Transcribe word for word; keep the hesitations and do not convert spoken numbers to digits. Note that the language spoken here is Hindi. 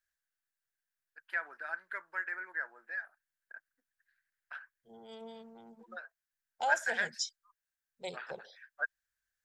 क्या बोलते हैं, अनकंफर्टेबल को क्या बोलते हैं? असहज। बिल्कुल।